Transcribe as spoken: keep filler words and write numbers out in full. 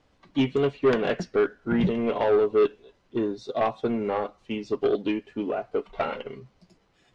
Even if you're an expert, reading all of it is often not feasible due to lack of time.